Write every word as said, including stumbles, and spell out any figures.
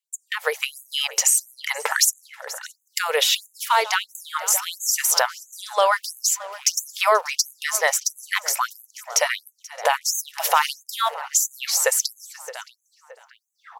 Everything you need to see in person. Go to Shopify dot com slash system, lowercase, your retail business to the next level today. That's Shopify dot com slash system.